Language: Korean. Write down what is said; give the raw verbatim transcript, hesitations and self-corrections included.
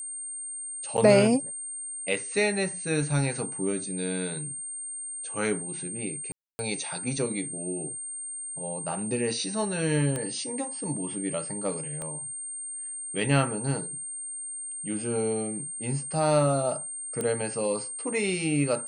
저는 네. 에스엔에스 상에서 보여지는 저의 모습이 굉장히 자기적이고 어, 남들의 시선을 신경 쓴 모습이라 생각을 해요. 왜냐하면은 요즘 인스타그램에서 스토리 같은